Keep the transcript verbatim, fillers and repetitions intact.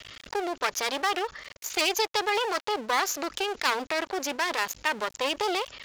କୁ ମୁଁ ପଚାରିବାରୁ ସେ ଯେତେବେଳେ ମୋତେ ବସ୍ ବୁକିଂ କାଉଣ୍ଟରକୁ ଯିବା ରାସ୍ତା ବତେଇ ଦେଲେ